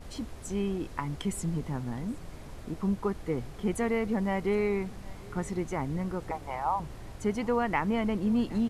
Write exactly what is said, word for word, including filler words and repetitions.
쉽지 않겠습니다만 이 봄꽃들 계절의 변화를 거스르지 않는 것 같네요. 제주도와 남해안은 이미 이